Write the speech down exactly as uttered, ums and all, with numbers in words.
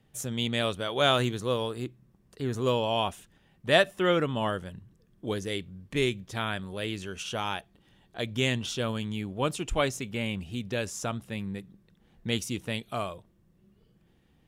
some emails about, well, he was a little he, he was a little off. That throw to Marvin was a big-time laser shot, again showing you once or twice a game he does something that makes you think, oh.